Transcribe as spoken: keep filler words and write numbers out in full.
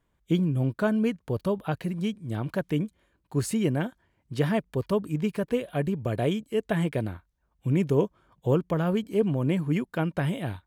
ᱤᱧ ᱱᱚᱝᱠᱟᱱ ᱢᱤᱫ ᱯᱚᱛᱚᱵ ᱟᱹᱠᱷᱨᱤᱧᱤᱡ ᱧᱟᱢ ᱠᱟᱛᱮᱧ ᱠᱩᱥᱤᱭᱮᱱᱟ ᱡᱟᱦᱟᱸᱭ ᱯᱚᱛᱚᱵ ᱤᱫᱤ ᱠᱟᱛᱮ ᱟᱹᱰᱤ ᱵᱟᱰᱟᱭᱤᱡᱼᱮ ᱛᱟᱦᱮᱸ ᱠᱟᱱᱟ ᱾ ᱩᱱᱤ ᱫᱚ ᱚᱞ ᱯᱟᱲᱦᱟᱣᱤᱡᱼᱮ ᱢᱚᱱᱮ ᱦᱩᱭᱩᱜ ᱠᱟᱱ ᱛᱟᱦᱮᱸᱜᱼᱟ ᱾